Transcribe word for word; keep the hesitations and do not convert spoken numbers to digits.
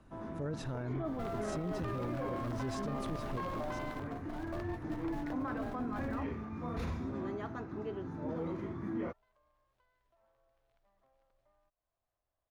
For a time, it seemed to him that resistance was hopeless. 엄마 몇 번 맞아? 난 약간 단계를